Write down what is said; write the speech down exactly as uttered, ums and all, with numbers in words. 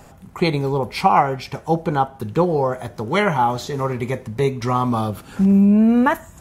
creating a little charge to open up the door at the warehouse in order to get the big drum of meth.